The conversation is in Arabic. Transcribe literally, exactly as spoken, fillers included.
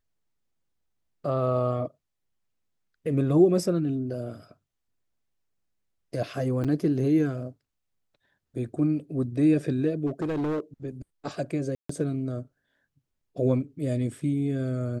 آه من اللي هو مثلا ال- الحيوانات اللي هي بيكون ودية في اللعب وكده، اللي هو بتضحك كده، زي مثلا هو يعني في